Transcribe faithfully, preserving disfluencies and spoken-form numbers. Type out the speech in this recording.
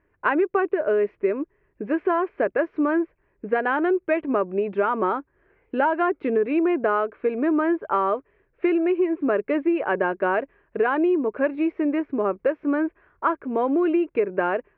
اَمہِ پتہٕ ٲسۍ تِم زٕ ساس سَتس منٛز زنانَن پٮ۪ٹھ مبنی ڈرامہ لاگا چُنری میں داغ فلمہِ منٛز آو فلمہِ ہٕنٛز مرکزی اداکار رانی مُکھرجی سنٛدِس محبتَس منٛز اکھ معموٗلی کِردار۔